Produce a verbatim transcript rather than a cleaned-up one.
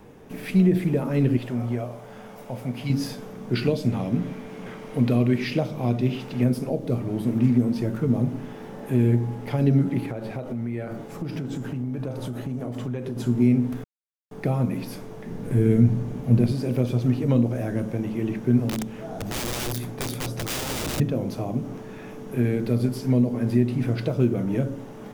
viele, viele Einrichtungen hier auf dem Kiez geschlossen haben und dadurch schlagartig die ganzen Obdachlosen, um die wir uns ja kümmern, äh, keine Möglichkeit hatten mehr, Frühstück zu kriegen, Mittag zu kriegen, auf Toilette zu gehen. Gar nichts. Äh, und das ist etwas, was mich immer noch ärgert, wenn ich ehrlich bin. Und das fast hinter uns haben, äh, da sitzt immer noch ein sehr tiefer Stachel bei mir.